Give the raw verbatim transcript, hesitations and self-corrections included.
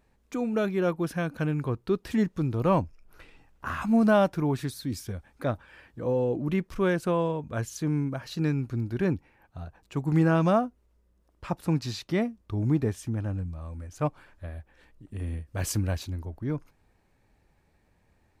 쪼물락이라고 생각하는 것도 틀릴 뿐더러 아무나 들어오실 수 있어요. 그러니까 어, 우리 프로에서 말씀하시는 분들은 아, 조금이나마 팝송 지식에 도움이 됐으면 하는 마음에서 예, 예, 말씀을 하시는 거고요.